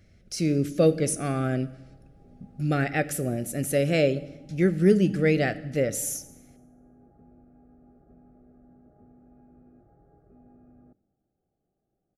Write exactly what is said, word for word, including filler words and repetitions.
to focus on my excellence and say, hey, you're really great at this.